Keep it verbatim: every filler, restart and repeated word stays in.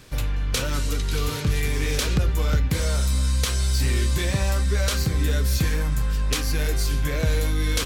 По турнире на бога, тебе обязан я всем. Из-за тебя я